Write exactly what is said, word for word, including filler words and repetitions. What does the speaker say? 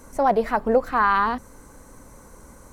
สวัสดีค่ะคุณลูกค้า